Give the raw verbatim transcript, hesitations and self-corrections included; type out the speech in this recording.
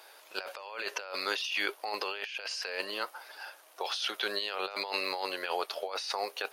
La parole est à Monsieur André Chassaigne, pour soutenir l'amendement numéro trois cent quatorze.